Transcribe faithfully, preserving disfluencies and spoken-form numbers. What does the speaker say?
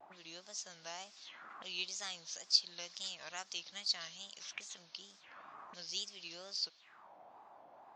video पसंद आए और ये डिज़ाइंस अच्छे लगें और आप देखना चाहें इस किस्म की मज़ीद वीडियोस